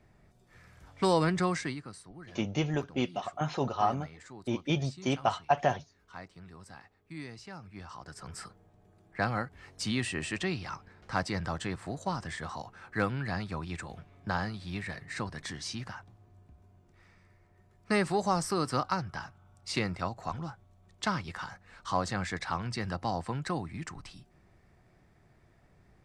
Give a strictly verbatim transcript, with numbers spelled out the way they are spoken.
était développé par Infogrames et édité par Atari. 还停留在越像越好的层次。然而，即使是这样，他见到这幅画的时候，仍然有一种难以忍受的窒息感。那幅画色泽暗淡，线条狂乱，乍一看好像是常见的暴风骤雨主题。